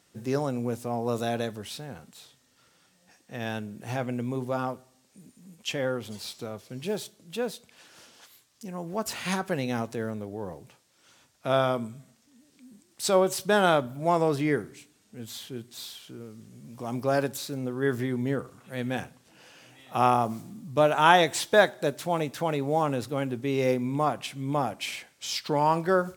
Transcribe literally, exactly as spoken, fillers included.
dealing with all of that ever since, and having to move out chairs and stuff, and just, just you know, what's happening out there in the world. Um, so it's been a, one of those years. It's, it's. Uh, I'm glad it's in the rearview mirror. Amen. Um, but I expect that twenty twenty-one is going to be a much, much stronger,